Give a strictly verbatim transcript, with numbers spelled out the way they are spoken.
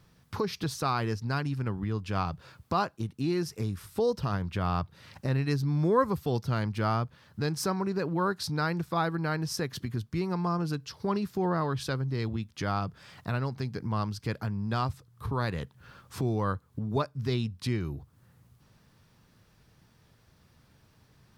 pushed aside as not even a real job. But it is a full-time job, and it is more of a full-time job than somebody that works nine to five or nine to six, because being a mom is a twenty-four hour, seven-day-a-week job, and I don't think that moms get enough credit for what they do.